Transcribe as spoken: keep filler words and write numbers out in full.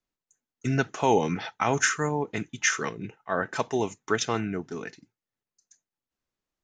In the poem, Autro and Itron are a couple of Breton nobility.